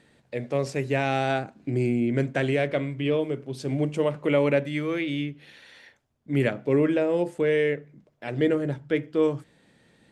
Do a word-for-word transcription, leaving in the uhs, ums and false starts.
Entonces ya mi mentalidad cambió, me puse mucho más colaborativo y mira, por un lado fue, al menos en aspectos